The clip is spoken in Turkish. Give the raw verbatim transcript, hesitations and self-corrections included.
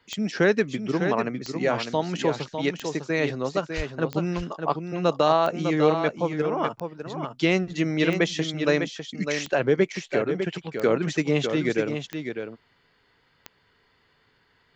Şimdi şöyle de bir Şimdi durum var. Hani bir durum yaşlanmış olsak, yetmiş seksen yaşında olsak hani bunun hakkında daha iyi yorum yapabilirim ama şimdi gencim, yirmi beş yaşındayım, üç tane bebek gördüm, çocukluk gördüm, işte gençliği görüyorum.